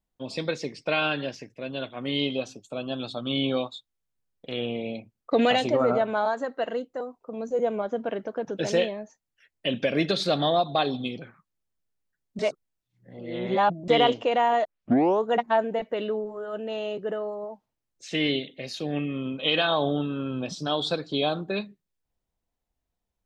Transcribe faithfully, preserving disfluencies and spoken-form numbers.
como siempre se extraña, se extraña la familia, se extrañan los amigos. eh, ¿Cómo era Así que que se bueno, llamaba ese perrito? ¿Cómo se llamaba ese perrito que tú ese, tenías? el perrito se llamaba Balmir. De Eh, la era el sí, que era grande, peludo, negro. sí, es un, era un schnauzer gigante